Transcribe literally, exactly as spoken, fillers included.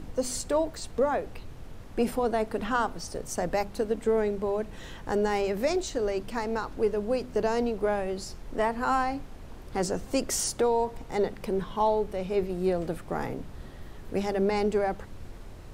The stalks broke before they could harvest it. So back to the drawing board, and they eventually came up with a wheat that only grows that high, has a thick stalk, and it can hold the heavy yield of grain. We had a man do our